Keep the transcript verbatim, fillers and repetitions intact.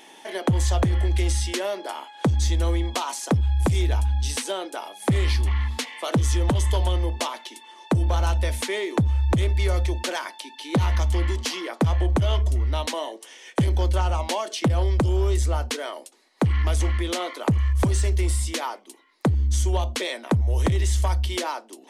É bom saber com quem se anda, se não embaça, vira, desanda. Vejo vários irmãos tomando baque. O barato é feio, bem pior que o crack, que aca todo dia, cabo branco na mão. Encontrar a morte é um dois ladrão. Mas um pilantra foi sentenciado, sua pena, morrer esfaqueado.